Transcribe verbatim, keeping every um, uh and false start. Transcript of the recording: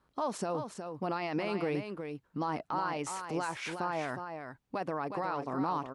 Also, also when I am, when angry, I am angry, my eyes, my flash, eyes flash fire, fire, whether I growl, whether I growl or not. Or